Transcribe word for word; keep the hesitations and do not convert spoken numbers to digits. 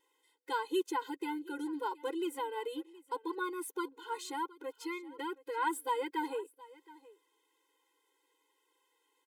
काही चाहत्यांकडून वापरली जाणारी अपमानास्पद भाषा प्रचंड त्रासदायक आहे.